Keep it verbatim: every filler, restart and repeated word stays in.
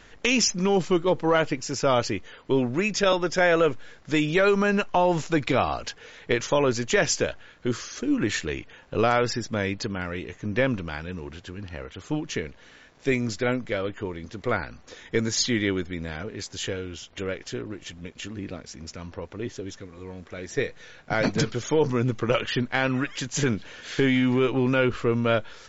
East Norfolk Operatic Society will retell the tale of the Yeoman of the Guard. It follows a jester who foolishly allows his maid to marry a condemned man in order to inherit a fortune. Things don't go according to plan. In the studio with me now is the show's director, Richard Mitchell. He likes things done properly, so he's come to the wrong place here. And a performer in the production, Anne Richardson, who you uh, will know from uh,